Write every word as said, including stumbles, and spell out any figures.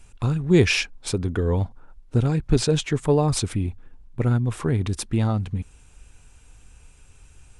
"I wish," said the girl, "that I possessed your philosophy, but I'm afraid it's beyond me."